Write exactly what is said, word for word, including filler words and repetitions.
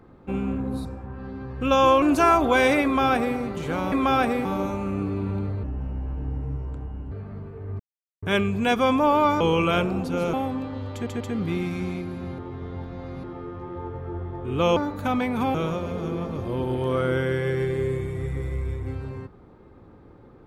Loans away my job, my own, and nevermore will enter to, to, to me. Lo, coming home away.